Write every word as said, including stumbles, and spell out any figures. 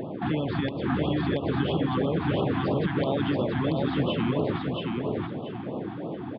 Tem ciência, tem os depositions, technology, that's wins,